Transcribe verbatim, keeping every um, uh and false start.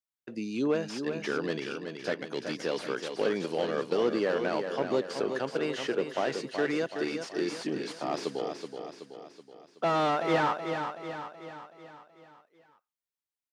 The U S and Germany technical details for exploiting the vulnerability are now public, so companies should apply security updates as soon as possible. Uh, yeah, yeah, yeah, yeah, yeah.